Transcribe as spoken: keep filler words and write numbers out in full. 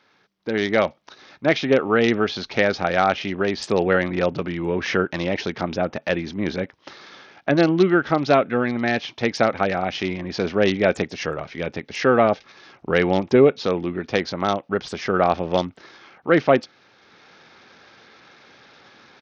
There you go. Next, you get Rey versus Kaz Hayashi. Rey's still wearing the L W O shirt, and he actually comes out to Eddie's music. And then Luger comes out during the match, takes out Hayashi, and he says, Rey, you got to take the shirt off. You got to take the shirt off. Rey won't do it, so Luger takes him out, rips the shirt off of him. Rey fights.